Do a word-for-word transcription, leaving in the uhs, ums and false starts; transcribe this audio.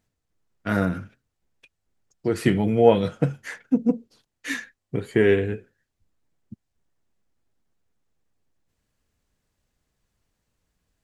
อ่าพวกสีม่วงๆอะโอเค